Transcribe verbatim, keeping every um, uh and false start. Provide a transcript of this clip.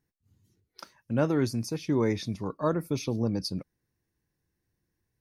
Another is in situations where artificial limits and